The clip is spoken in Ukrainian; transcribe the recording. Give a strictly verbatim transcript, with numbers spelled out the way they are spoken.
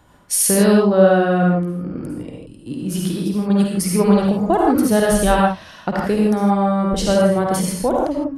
сил, з якими мені, з якими мені комфортно. Зараз я активно почала займатися спортом.